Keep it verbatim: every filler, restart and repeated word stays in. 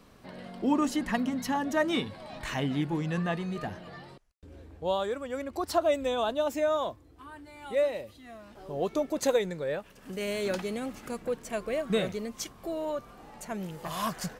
오롯이 담긴 차 한 잔이 달리 보이는 날입니다. 와, 여러분 여기는 꽃차가 있네요. 안녕하세요. 아, 네. 예. 어, 어떤 꽃차가 있는 거예요? 네, 여기는 국화꽃차고요. 네. 여기는 칡꽃차입니다. 아, 국,